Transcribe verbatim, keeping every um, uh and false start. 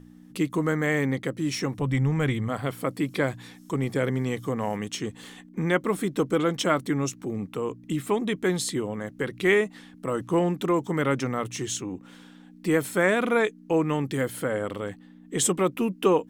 Chi come me ne capisce un po' di numeri ma fatica con i termini economici. Ne approfitto per lanciarti uno spunto. I fondi pensione, perché, pro e contro, come ragionarci su. T F R o non T F R? E soprattutto